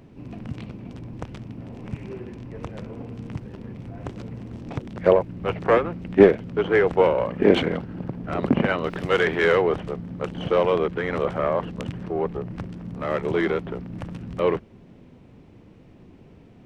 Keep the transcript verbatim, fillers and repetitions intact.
Hello? Mister President? Yes. This is Hale Bard. Yes, Hale. I'm the chairman of the committee here with Mister Seller, the dean of the House, Mister Ford, the minority leader, to notify